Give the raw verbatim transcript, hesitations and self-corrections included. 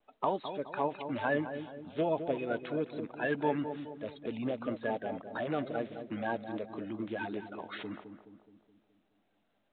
ausverkauften Hallen, so auch bei ihrer Tour zum Album. Das Berliner Konzert am einunddreißigsten März in der Columbia Halle ist auch schon